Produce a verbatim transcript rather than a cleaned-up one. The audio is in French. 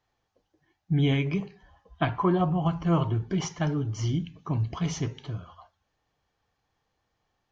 Mieg, un collaborateur de Pestalozzi comme précepteur.